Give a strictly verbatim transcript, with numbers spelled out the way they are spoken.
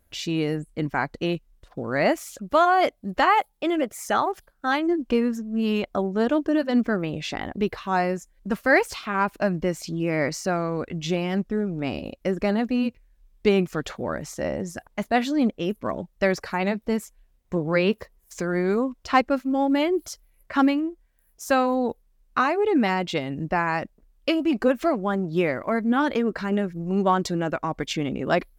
she is, in fact, a Taurus. But that in of itself kind of gives me a little bit of information, because the first half of this year, so Jan through May, is going to be big for Tauruses, especially in April. There's kind of this breakthrough type of moment coming. So I would imagine that it would be good for one year, or if not, it would kind of move on to another opportunity. Like,